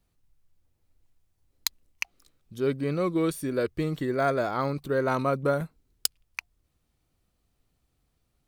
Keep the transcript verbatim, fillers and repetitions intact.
Dzoginogo si le pinki la le aŋutrɔe la megbe.